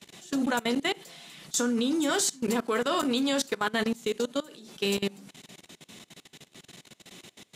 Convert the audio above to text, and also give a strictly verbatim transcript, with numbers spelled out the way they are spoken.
seguramente son niños, ¿de acuerdo? Niños que van al instituto y que